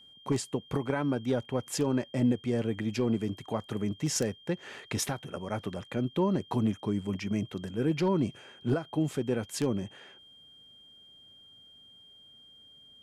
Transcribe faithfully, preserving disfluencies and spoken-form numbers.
questo programma di attuazione N P R Grigioni ventiquattro ventisette, che è stato elaborato dal Cantone con il coinvolgimento delle regioni, la Confederazione